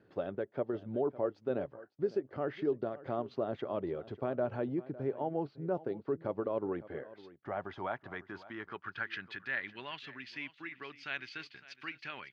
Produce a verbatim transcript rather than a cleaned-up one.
plan that covers more parts than ever. Visit carshield.com slash audio to find out how you can pay almost nothing for covered auto repairs. Drivers who activate this vehicle protection today will also receive free roadside assistance, free towing,